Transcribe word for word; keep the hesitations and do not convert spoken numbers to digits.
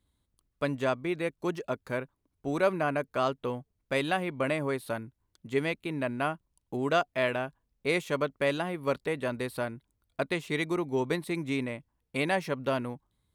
ਪੰਜਾਬੀ ਦੇ ਕੁੱਝ ਅੱਖਰ ਪੂਰਵ ਨਾਨਕ ਕਾਲ ਤੋਂ ਪਹਿਲਾਂ ਹੀ ਬਣੇ ਹੋਏ ਸਨ, ਜਿਵੇਂ ਕਿ ਨੱਨਾ, ਊੜਾ, ਐੜਾ ਇਹ ਸ਼ਬਦ ਪਹਿਲਾਂ ਹੀ ਵਰਤੇ ਜਾਂਦੇ ਸਨ ਅਤੇ ਸ੍ਰੀ ਗੁਰੂ ਗੋਬਿੰਦ ਸਿੰਘ ਜੀ ਨੇ ਇਨ੍ਹਾਂ ਸ਼ਬਦਾਂ ਨੂੰ